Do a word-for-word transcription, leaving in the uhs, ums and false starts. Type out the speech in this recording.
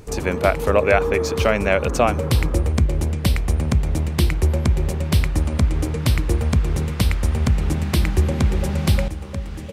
Massive impact for a lot of the athletes that trained there at the time.